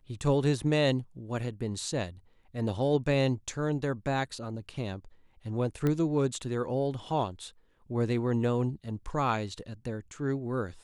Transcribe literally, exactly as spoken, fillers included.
He told his men what had been said, and the whole band turned their backs on the camp and went through the woods to their old haunts, where they were known and prized at their true worth.